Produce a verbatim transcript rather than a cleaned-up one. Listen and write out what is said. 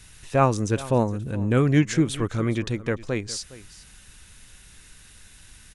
Thousands had fallen, and no new troops were coming to take their place.